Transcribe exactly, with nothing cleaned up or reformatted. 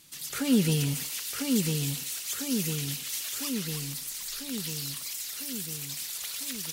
Preview, preview, preview, preview, preview, preview, preview.